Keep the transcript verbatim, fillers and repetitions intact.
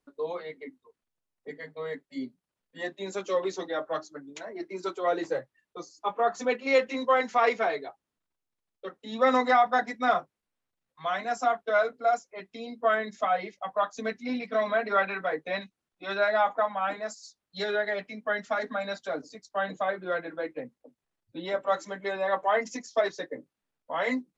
दो एक एक दो एक एक दो एक तीन, ये तीन सौ चौबीस हो गया अप्रोक्सीमेटली ना, ये तीन सौ चौवालीस है तो अप्रोक्सीमेटली अठारह पॉइंट पाँच आएगा। तो टी वन हो गया आपका कितना माइनस ऑफ ट्वेल्व प्लस अठारह पॉइंट पाँच अप्रोक्सीमेटली लिख रहा हूं मैं डिवाइडेड बाय टेन, ये हो जाएगा आपका माइनस ये हो जाएगा अठारह पॉइंट पाँच minus twelve six point five divided by ten, तो ये अप्रोक्सीमेटली हो जाएगा zero point six five second zero point